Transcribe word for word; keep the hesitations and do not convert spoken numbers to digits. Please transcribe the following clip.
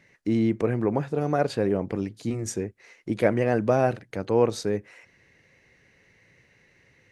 Y, por ejemplo, muestran a Marshall y van por el quince y cambian al bar catorce